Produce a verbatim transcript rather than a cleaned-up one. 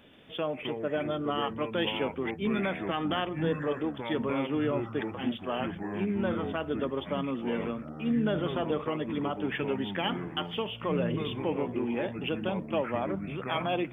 Są przedstawiane na proteście. Otóż inne standardy produkcji obowiązują w tych państwach, inne zasady dobrostanu zwierząt, inne zasady ochrony klimatu i środowiska, a co z kolei spowoduje, że ten towar z Ameryki